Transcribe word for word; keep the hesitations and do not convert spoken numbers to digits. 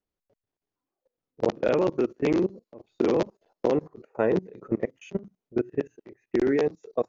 Whatever the thing observed, one could find a connection with his experience of